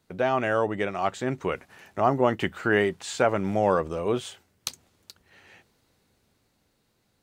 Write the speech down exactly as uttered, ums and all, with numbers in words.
the down arrow, we get an aux input. Now I'm going to create seven more of those.